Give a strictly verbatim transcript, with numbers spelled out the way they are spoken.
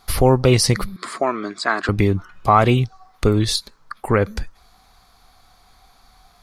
four basic performance attributes: body, boost, grip,